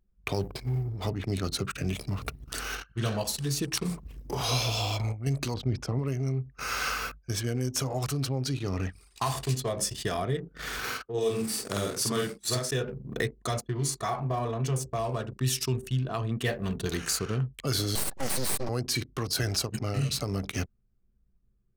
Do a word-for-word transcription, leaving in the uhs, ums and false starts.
Dort, hm, habe ich mich halt selbstständig gemacht. Wie lange machst du das jetzt schon? Oh, Moment, lass mich zusammenrechnen. Das wären jetzt so achtundzwanzig Jahre. achtundzwanzig Jahre. Und äh, sag mal, du sagst ja ganz bewusst Gartenbau, Landschaftsbau, weil du bist schon viel auch in Gärten unterwegs, oder? Also neunzig Prozent sagt man, sind wir Gärten.